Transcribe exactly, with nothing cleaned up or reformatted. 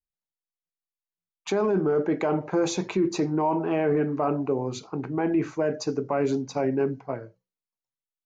Gelimer began persecuting non-Arian Vandals, and many fled to the Byzantine Empire.